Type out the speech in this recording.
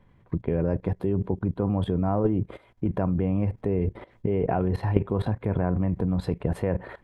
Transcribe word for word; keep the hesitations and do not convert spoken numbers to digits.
porque de verdad que estoy un poquito emocionado y, y también este, eh, a veces hay cosas que realmente no sé qué hacer.